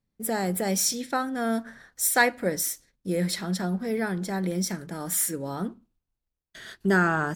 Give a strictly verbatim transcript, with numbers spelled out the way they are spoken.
在在西方呢 ，Cyprus 也常常会让人家联想到死亡。那